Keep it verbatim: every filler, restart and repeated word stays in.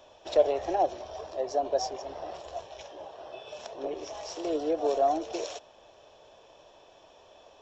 चल रहे थे ना अभी एग्ज़ाम का सीज़न था, मैं इसलिए ये बोल रहा हूँ कि